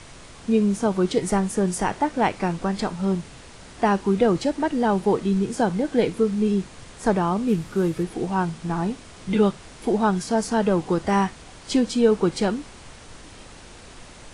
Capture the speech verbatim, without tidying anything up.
Nhưng so với chuyện Giang Sơn xã tắc lại càng quan trọng hơn. Ta cúi đầu chớp mắt lau vội đi những giọt nước lệ vương mi, sau đó mỉm cười với phụ hoàng, nói, được. Phụ hoàng xoa xoa đầu của ta, chiêu chiêu của trẫm.